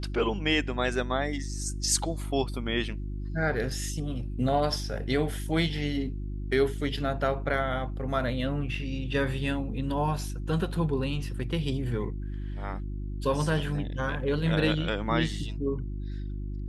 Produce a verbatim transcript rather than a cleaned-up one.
pelo medo, mas é mais desconforto mesmo. Cara, assim, nossa, eu fui de eu fui de Natal para o Maranhão de, de avião e nossa, tanta turbulência, foi terrível. Ah, Só vontade de sim, vomitar. Eu lembrei é, é, eu disso imagino.